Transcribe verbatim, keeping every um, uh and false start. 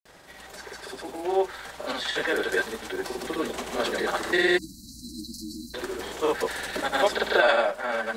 そこをしっかりとやっていくということに、まあ、しっかりやっていくと、そうしたら何